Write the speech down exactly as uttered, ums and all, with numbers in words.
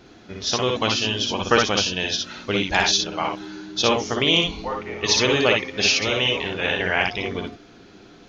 And some of the questions, well, the first question is, what are you passionate about? So for me, it's really like the streaming and the interacting with